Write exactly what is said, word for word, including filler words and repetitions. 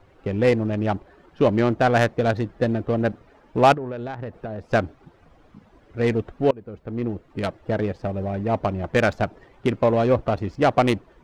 Leinonen, ja Suomi on tällä hetkellä sitten tuonne ladulle lähdettäessä reidut puolitoista minuuttia kärjessä olevaa Japania perässä. Kilpailua johtaa siis Japani.